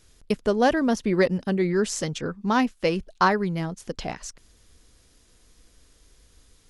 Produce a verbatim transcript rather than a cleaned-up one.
If the letter must be written under your censure, my faith, I renounce the task.